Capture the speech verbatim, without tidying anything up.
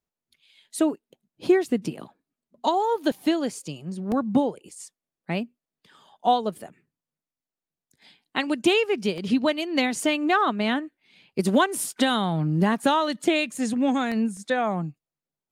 So here's the deal. All the Philistines were bullies, right? All of them. And what David did, he went in there saying, no, man, it's one stone. That's all it takes is one stone.